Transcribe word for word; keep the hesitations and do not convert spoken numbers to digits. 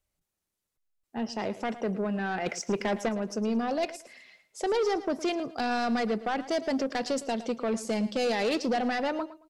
Așa, e foarte bună explicația. Mulțumim, Alex. Să mergem puțin uh, mai departe, pentru că acest articol se încheie aici, dar mai avem